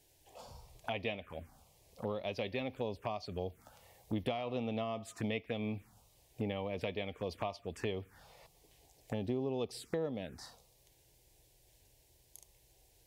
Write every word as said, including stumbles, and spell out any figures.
identical, or as identical as possible. We've dialed in the knobs to make them, you know, as identical as possible too. I'm going to do a little experiment.